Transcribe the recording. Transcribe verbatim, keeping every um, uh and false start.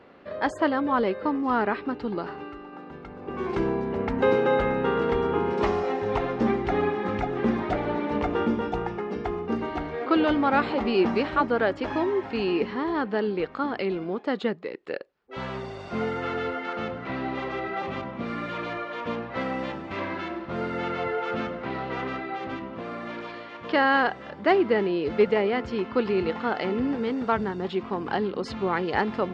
السلام عليكم ورحمة الله. كل المرحب بحضراتكم في هذا اللقاء المتجدد. كديدن بدايات كل لقاء من برنامجكم الأسبوعي أنتم